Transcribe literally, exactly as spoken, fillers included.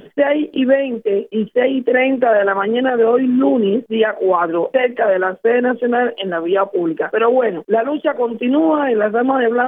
seis y veinte y seis y treinta de la mañana de hoy, lunes, día cuatro, cerca de la sede nacional en la vía pública. Pero bueno, la lucha continúa y las damas de blanco